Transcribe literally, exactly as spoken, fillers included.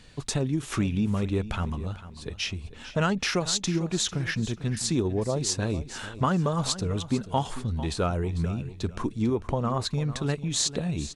"I'll tell you freely, my dear Pamela," said she, "and I trust to your discretion to conceal what I say. My master has been often desiring me to put you upon asking him to let you stay.